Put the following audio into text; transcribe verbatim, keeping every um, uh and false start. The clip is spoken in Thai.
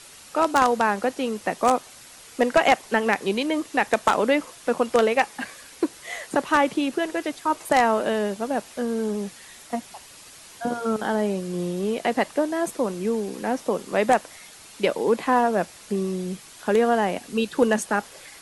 ก็เบาบางก็จริงแต่ก็มันก็แอบหนักๆอยู่นิดนึงหนักกระเป๋าด้วยเป็นคนตัวเล็กอะ สะพายทีเพื่อนก็จะชอบแซวเออก็แบบเออ iPad เอออะไรอย่างนี้ iPad ก็น่าสนอยู่น่าสนไว้แบบเดี๋ยวถ้าแบบมีเขาเรียกว่าอะไรอะมีทุนทรัพย์